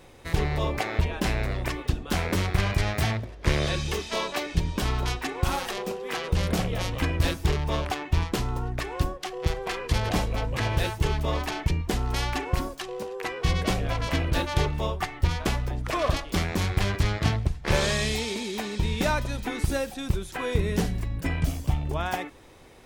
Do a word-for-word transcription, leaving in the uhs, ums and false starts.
To the squid. Why